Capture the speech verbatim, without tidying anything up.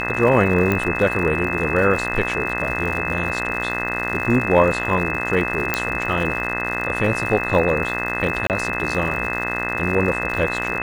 The drawing rooms were decorated with the rarest pictures by the old masters. The boudoirs hung with draperies from China, of fanciful colors, fantastic design, and wonderful texture.